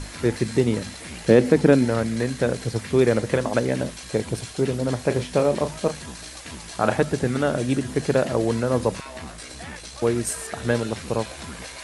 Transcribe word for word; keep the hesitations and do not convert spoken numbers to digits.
في, في الدنيا. فهي الفكره ان ان انت كسوفت وير، انا بتكلم عليا انا ك- كسوفت وير، ان انا محتاج اشتغل اكتر على حته ان انا اجيب الفكره او ان انا اظبط كويس احمام الاختراق.